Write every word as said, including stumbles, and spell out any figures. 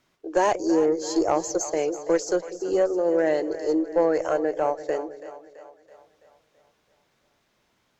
That year, she also sang for Sophia Loren in Boy on a Dolphin.